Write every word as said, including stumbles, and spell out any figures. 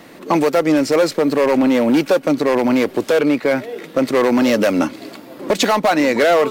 Am votat, bineînțeles, pentru o Românie unită, pentru o Românie puternică, pentru o Românie demnă. Orice campanie e grea,